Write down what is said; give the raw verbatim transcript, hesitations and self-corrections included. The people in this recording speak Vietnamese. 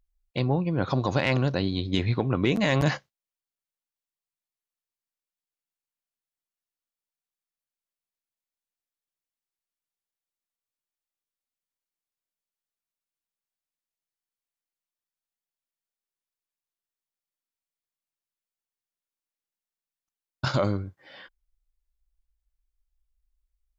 Em muốn giống như là không cần phải ăn nữa, tại vì nhiều khi cũng là biếng ăn á. Ừ.